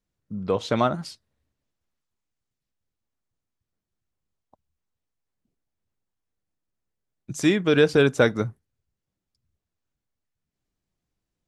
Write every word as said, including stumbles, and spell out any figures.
Dos semanas. Sí, podría ser exacto.